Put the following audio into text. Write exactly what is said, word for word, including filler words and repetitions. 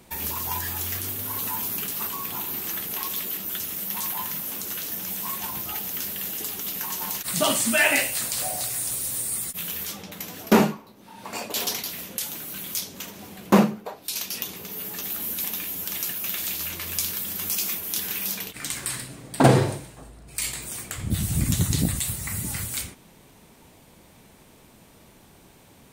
Don't smell it!